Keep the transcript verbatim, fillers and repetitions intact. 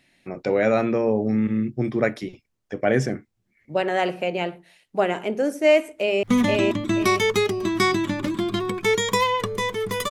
No, te voy a dando un, un tour aquí, ¿te parece? Bueno, dale, genial. Bueno, entonces, eh, eh,